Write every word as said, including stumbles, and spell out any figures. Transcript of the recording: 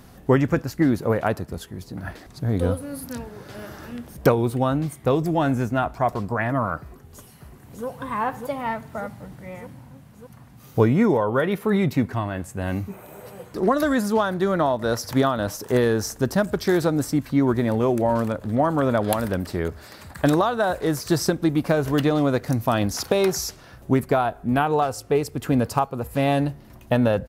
Where'd you put the screws? Oh wait, I took those screws, didn't I? So here you those go. Ones, no, uh, those ones? Those ones is not proper grammar. You don't have to have proper grammar. Well, you are ready for YouTube comments then. One of the reasons why I'm doing all this, to be honest, is the temperatures on the C P U were getting a little warmer than, warmer than I wanted them to. And a lot of that is just simply because we're dealing with a confined space. We've got not a lot of space between the top of the fan and the